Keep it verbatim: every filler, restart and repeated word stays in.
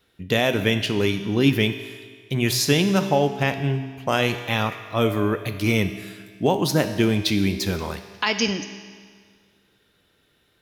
Dad eventually leaving, and you're seeing the whole pattern play out over again. What was that doing to you internally? I didn't